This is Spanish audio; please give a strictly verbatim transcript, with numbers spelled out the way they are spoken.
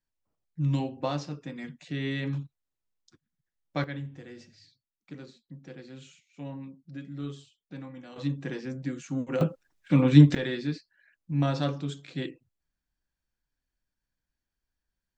no vas a tener que pagar intereses, que los intereses son de- los denominados intereses de usura, son los intereses más altos que